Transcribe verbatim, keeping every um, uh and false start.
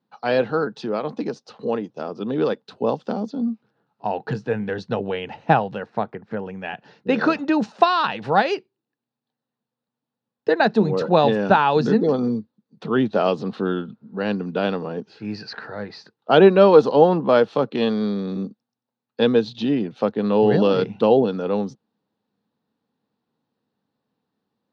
I had heard too. I don't think it's twenty thousand. Maybe like twelve thousand. Oh, because then there's no way in hell they're fucking filling that. They yeah. couldn't do five, right? They're not doing twelve thousand. Yeah, they're doing three thousand for Random Dynamite. Jesus Christ. I didn't know it was owned by fucking M S G, fucking old really? uh, Dolan that owns